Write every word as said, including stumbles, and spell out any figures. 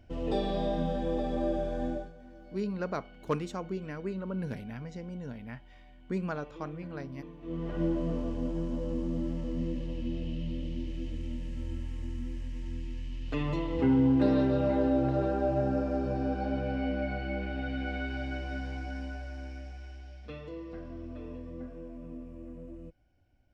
วิ่งแล้วแบบคนที่ชอบวิ่งนะวิ่งแล้วมันเหนื่อยนะไม่ใช่ไม่เหนื่อยนะวิ่งมาราธอนวิ่งอะไรเงี้ย